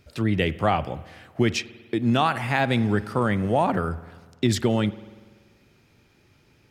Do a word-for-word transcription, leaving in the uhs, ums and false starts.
three-day problem, which not having recurring water is going